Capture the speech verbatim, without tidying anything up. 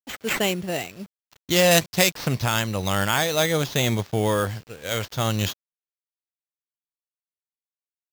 It's the same thing. Yeah, it takes some time to learn. I like I was saying before, I was telling you